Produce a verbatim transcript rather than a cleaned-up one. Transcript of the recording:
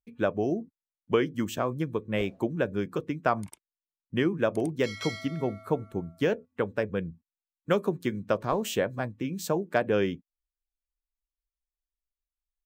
là bố, bởi dù sao nhân vật này cũng là người có tiếng tăm. Nếu là bố danh không chính ngôn không thuận chết trong tay mình, nói không chừng Tào Tháo sẽ mang tiếng xấu cả đời.